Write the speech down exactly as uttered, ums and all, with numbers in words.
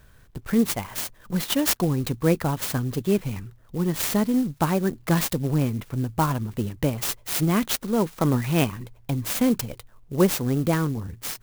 The princess was just going to break off some to give him when a sudden violent gust of wind from the bottom of the abyss snatched the loaf from her hand and sent it whistling downwards.